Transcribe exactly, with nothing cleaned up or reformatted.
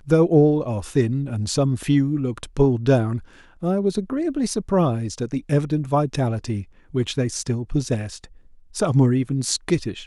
Though all are thin and some few looked pulled down, I was agreeably surprised at the evident vitality which they still possessed. Some were even skittish,